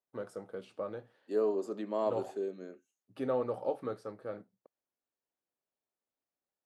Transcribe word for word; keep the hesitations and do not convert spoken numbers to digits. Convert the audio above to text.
Aufmerksamkeitsspanne Jo, so die noch Marvel-Filme. genau, noch Aufmerksamkeit